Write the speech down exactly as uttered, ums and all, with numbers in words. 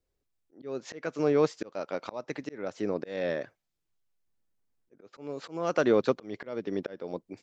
よう生活の様式とかが変わってきているらしいので、えっと、そのそのあたりをちょっと見比べてみたいと思って